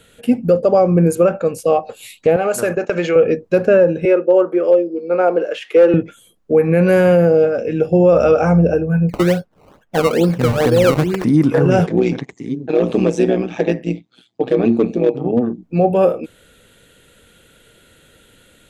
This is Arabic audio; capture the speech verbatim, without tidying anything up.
اكيد ده طبعا بالنسبه لك كان صعب. يعني انا مثلا اه. الداتا فيجوال، الداتا اللي هي الباور بي اي، وان انا اعمل اشكال، وان انا اللي هو أبقى اعمل الوان وكده. انا قلت كان كان شغلك هلاقي، تقيل يا قوي، كان لهوي، شغلك تقيل. انا قلت هما ازاي بيعملوا الحاجات دي. وكمان كنت مبهور مبهر